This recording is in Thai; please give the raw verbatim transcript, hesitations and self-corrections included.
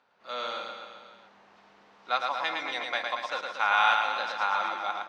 เออแล้วเขาให้มึงยังไปคอนเสิร์ตค้าตั้งแต่เช้าอยู่ปะ